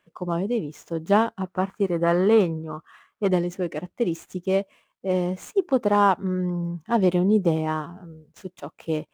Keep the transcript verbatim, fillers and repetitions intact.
Come avete visto, già a partire dal legno e dalle sue caratteristiche, ehm, si potrà, mhmm, avere un'idea, mhmm, su ciò che